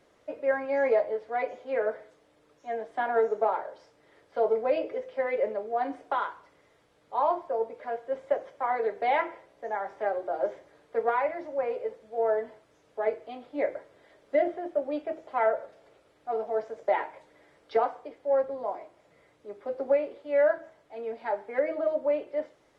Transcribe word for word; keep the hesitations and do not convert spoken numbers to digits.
Weight-bearing area is right here in the center of the bars. So the weight is carried in the one spot. Also, because this sits farther back than our saddle does, the rider's weight is borne right in here. This is the weakest part of the horse's back, just before the loins. You put the weight here, and you have very little weight dis